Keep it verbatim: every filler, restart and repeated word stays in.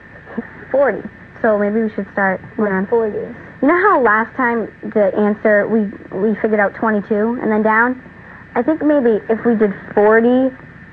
forty. So maybe we should start around forty. You know how last time the answer, we, we figured out twenty-two and then down? I think maybe if we did forty